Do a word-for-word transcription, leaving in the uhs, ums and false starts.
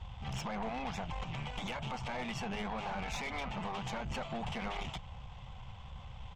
свайго мужа, як паставіліся да яго на рашэнне вылучацца ў кіраўнікі.